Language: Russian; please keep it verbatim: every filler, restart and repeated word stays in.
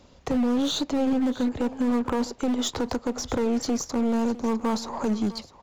Ты можешь ответить на конкретный вопрос или что-то как с правительством на этот вопрос уходить?